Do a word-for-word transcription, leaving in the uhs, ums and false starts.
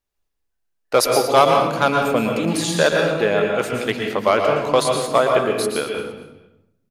Das Programm kann von Dienststellen der öffentlichen Verwaltung kostenfrei benutzt werden.